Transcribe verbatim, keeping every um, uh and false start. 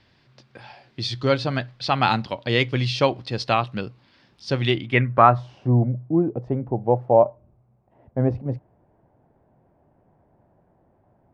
hvis jeg skulle gøre det sammen med, sammen med andre, og jeg ikke var lige sjov til at starte med, så ville jeg igen bare zoome ud og tænke på, hvorfor. Men man skal, man skal